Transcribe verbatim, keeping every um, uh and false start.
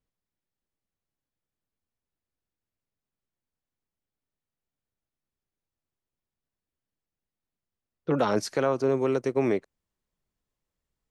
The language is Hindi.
तो डांस के अलावा तूने बोला तेरे को मेक